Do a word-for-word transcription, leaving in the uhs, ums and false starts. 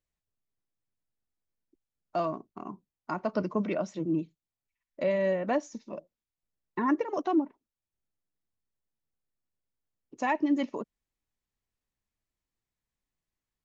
اه اه اعتقد كوبري قصر النيل. آه بس ف... عندنا مؤتمر. ساعات ننزل في